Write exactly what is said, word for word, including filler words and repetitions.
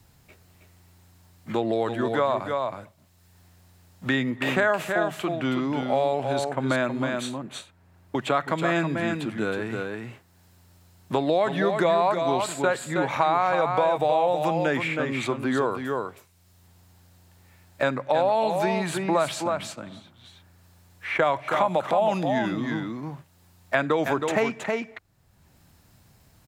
the Lord, the your, Lord God, your God, being, being careful, careful to do, to do all his commandments, commandments which I command, which I command you today, today. The Lord, the your, Lord God your God will set, set you high above all the nations, nations of, the of the earth. And, and all, all these blessings, blessings shall come, come upon, upon you and overtake, and overtake